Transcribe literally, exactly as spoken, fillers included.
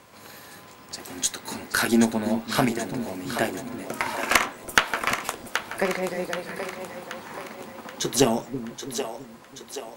じゃあちょっとこの鍵のこの刃みたいなところ痛いのでガリガリガリガリガリガリガリガリちょっとじゃあちょっとじゃあちょっとじゃあ